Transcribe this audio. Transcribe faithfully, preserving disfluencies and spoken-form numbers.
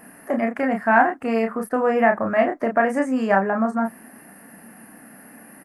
Tener que dejar, que justo voy a ir a comer. ¿Te parece si hablamos más?